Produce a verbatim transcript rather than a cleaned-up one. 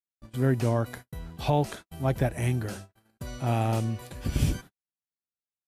It's very dark. Hulk, like that anger. Um,